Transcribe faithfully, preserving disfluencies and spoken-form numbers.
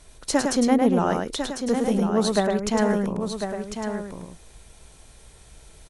Captain Nenny liked, the thing was very terrible.